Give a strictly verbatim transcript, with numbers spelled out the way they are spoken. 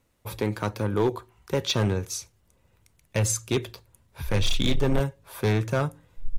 auf den Katalog der Channels. Es gibt verschiedene Filter,